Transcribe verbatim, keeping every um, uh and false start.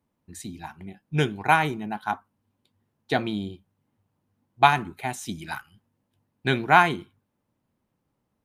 สี่หลังเนี่ยหนึ่งไร่เนี่ยนะครับจะมีบ้านอยู่แค่สี่หลังหนึ่งไร่